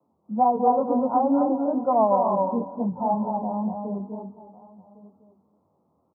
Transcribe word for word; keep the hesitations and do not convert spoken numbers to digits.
They were looking only for God, his companion answered.